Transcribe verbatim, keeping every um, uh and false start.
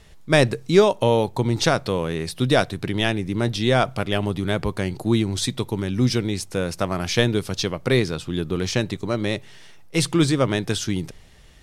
Med, io ho cominciato e studiato i primi anni di magia, parliamo di un'epoca in cui un sito come Illusionist stava nascendo e faceva presa sugli adolescenti come me esclusivamente su internet.